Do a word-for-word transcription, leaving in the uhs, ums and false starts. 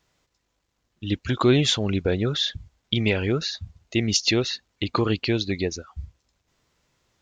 Les plus connus sont Libanios, Himérios, Thémistios et Korikaios de Gaza.